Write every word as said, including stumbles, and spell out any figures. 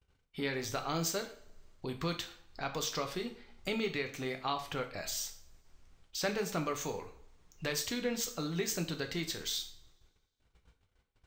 Here is the answer. We put apostrophe immediately after S. Sentence number four. The students listen to the teachers.